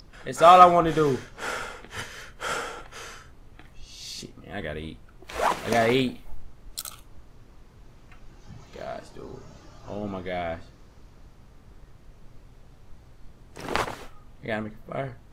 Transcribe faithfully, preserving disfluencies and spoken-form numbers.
It's all I want to do. Shit, man, I gotta eat. I gotta eat. Gosh, dude. Oh my gosh. I gotta make a fire.